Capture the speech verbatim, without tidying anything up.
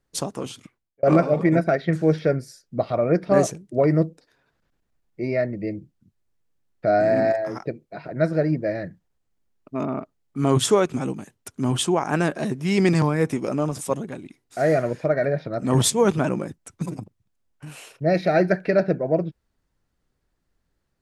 تسعتاشر. قال لك اه اه في اه ناس عايشين فوق الشمس بحرارتها، مثلا. واي نوت؟ ايه يعني دي؟ مم، ح- فتبقى ناس غريبة يعني. آه، موسوعة معلومات، موسوعة. أنا دي من هواياتي بقى إن أنا أتفرج عليه. ايوه انا بتفرج عليه عشان اضحك. موسوعة معلومات. ماشي، عايزك كده تبقى برضو